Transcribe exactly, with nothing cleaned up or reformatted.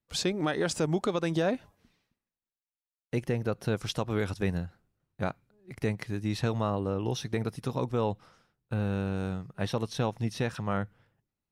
Sing, maar eerst uh, Moeke, wat denk jij? Ik denk dat uh, Verstappen weer gaat winnen. Ja, ik denk uh, die is helemaal uh, los. Ik denk dat hij toch ook wel... Uh, hij zal het zelf niet zeggen, maar